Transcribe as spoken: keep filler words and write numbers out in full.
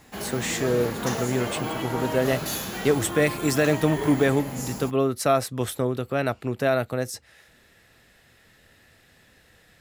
Což v tom prvním ročníku pochopitelně je úspěch i vzhledem k tomu průběhu, kdy to bylo docela s Bosnou takové napnuté a nakonec